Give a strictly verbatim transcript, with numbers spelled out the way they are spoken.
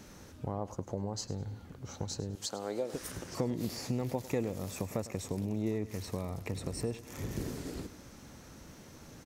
Voilà, après pour moi, c'est, je pense que c'est un régal. Comme n'importe quelle surface, qu'elle soit mouillée, qu'elle soit, qu'elle soit sèche,